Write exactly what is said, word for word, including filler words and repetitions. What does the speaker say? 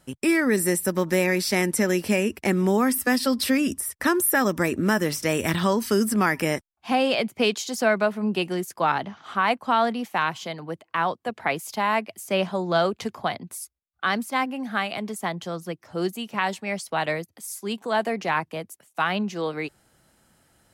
irresistible berry chantilly cake, and more special treats. Come celebrate Mother's Day at Whole Foods Market. Hey, it's Paige DeSorbo from Giggly Squad. High quality fashion without the price tag. Say hello to Quince. I'm snagging high-end essentials like cozy cashmere sweaters, sleek leather jackets, fine jewelry.